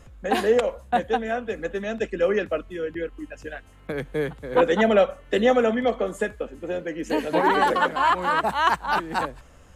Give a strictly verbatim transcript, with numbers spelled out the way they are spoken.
Me, le digo, meteme antes, meteme antes que lo vi el partido de Liverpool Nacional. Pero teníamos, lo, teníamos los mismos conceptos, entonces no te quise. No te quise muy bien, muy bien.